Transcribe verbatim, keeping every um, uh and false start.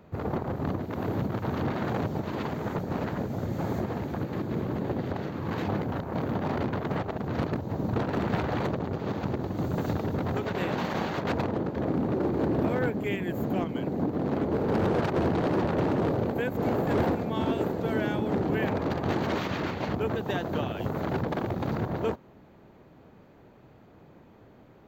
Look at that. Hurricane is coming. fifty, sixty miles per hour wind. Look at that, guys. Look.